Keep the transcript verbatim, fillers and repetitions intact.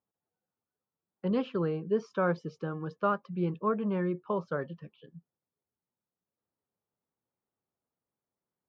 Initially, this star system was thought to be an ordinary pulsar detection.